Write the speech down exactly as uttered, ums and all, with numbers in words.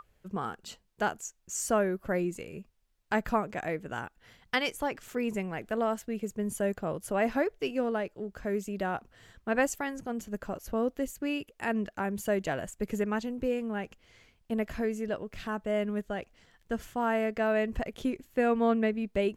of March. That's so crazy. I can't get over that. And it's like freezing. Like the last week has been so cold. So I hope that you're like all cozied up. My best friend's gone to the Cotswold this week and I'm so jealous because imagine being like in a cozy little cabin with like the fire going, put a cute film on, maybe bake